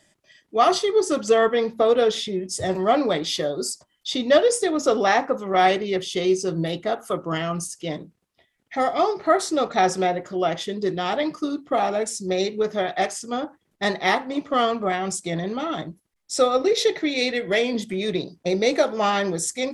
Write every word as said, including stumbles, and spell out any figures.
While she was observing photo shoots and runway shows, she noticed there was a lack of variety of shades of makeup for brown skin. Her own personal cosmetic collection did not include products made with her eczema and acne-prone brown skin in mind. So Alicia created Range Beauty, a makeup line with skin